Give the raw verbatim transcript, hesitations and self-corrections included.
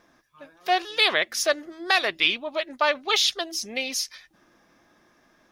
The lyrics and melody were written by Wishman's niece,